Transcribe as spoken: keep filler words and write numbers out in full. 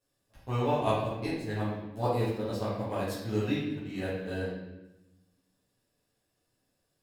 Prøver at komme ind til ham, hvorefter der så kommer et skyderi, fordi at, øh